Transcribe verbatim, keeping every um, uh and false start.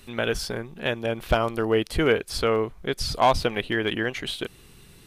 medicine and then found their way to it. So it's awesome to hear that you're interested.